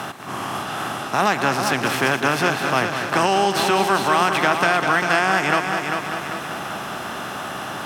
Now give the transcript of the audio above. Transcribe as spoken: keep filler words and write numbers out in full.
That like doesn't seem to fit, does it? Like gold, silver, bronze, you got that? Bring that, you know.